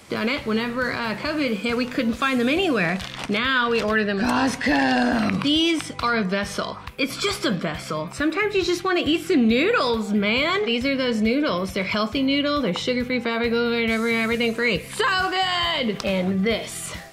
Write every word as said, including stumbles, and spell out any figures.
Done it. Whenever uh, COVID hit, we couldn't find them anywhere. Now we order them at Costco. These are a vessel. It's just a vessel. Sometimes you just want to eat some noodles, man. These are those noodles. They're healthy noodles. They're sugar-free, fabric, everything free. So good. And this.